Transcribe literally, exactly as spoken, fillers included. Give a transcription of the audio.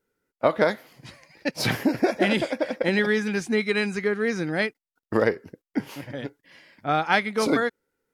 Okay. any any reason to sneak it in is a good reason, right? Right. Right. Uh, I can go so, first.